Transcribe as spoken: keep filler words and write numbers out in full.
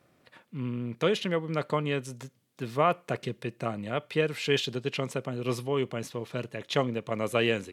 To jeszcze miałbym na koniec dwa takie pytania. Pierwsze jeszcze dotyczące rozwoju państwa oferty, jak ciągnę pana za język.